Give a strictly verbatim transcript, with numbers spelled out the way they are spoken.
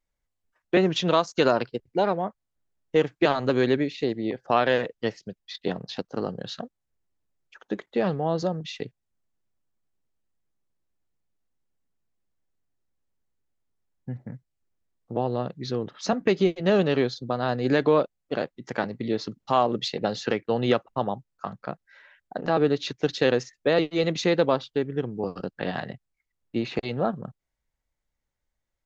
Benim için rastgele hareketler ama herif bir anda böyle bir şey, bir fare resmetmişti yanlış hatırlamıyorsam. Çıktı gitti yani, muazzam bir şey. Hı hı. Valla güzel olur. Sen peki ne öneriyorsun bana? Hani Lego bir, bir tık hani biliyorsun pahalı bir şey. Ben sürekli onu yapamam kanka. Hani daha böyle çıtır çerez veya yeni bir şeye de başlayabilirim bu arada yani. Bir şeyin var mı?